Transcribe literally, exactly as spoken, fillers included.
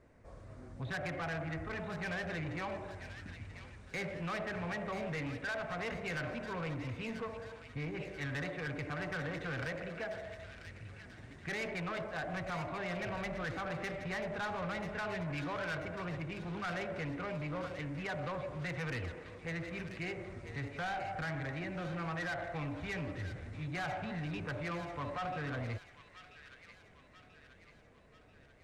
O sea que para el director en funciones de televisión es, no es el momento aún de entrar a saber si el artículo veinticinco, que es el derecho, el que establece el derecho de réplica, cree que no, está, no estamos todavía en el momento de establecer si ha entrado o no ha entrado en vigor el artículo veinticinco de una ley que entró en vigor el día dos de febrero. Es decir, que se está transgrediendo de una manera consciente y ya sin limitación por parte de la dirección.